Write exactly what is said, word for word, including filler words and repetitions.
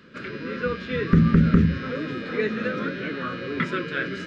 These old shits. You guys do that one? Sometimes.